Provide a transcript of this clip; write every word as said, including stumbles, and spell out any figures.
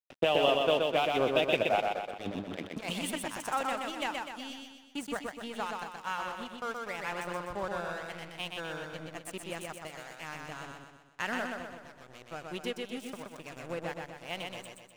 Tell, uh, tell Scott you were thinking about it. Yeah, he's the best. Oh, no, he knows. He, he's great. He's awesome. Uh, when he first ran, I was a reporter and an anchor in, at C B S up there. And um, I don't know, but we did used to work together way back then. Anyways,